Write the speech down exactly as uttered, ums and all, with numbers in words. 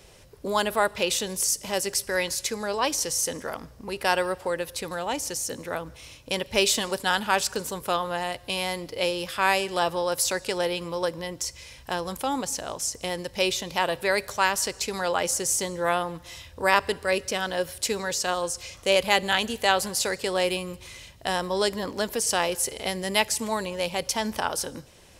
One of our patients has experienced tumor lysis syndrome. We got a report of tumor lysis syndrome in a patient with non-Hodgkin's lymphoma and a high level of circulating malignant uh, lymphoma cells. And the patient had a very classic tumor lysis syndrome, rapid breakdown of tumor cells. They had had ninety thousand circulating uh, malignant lymphocytes, and the next morning they had ten thousand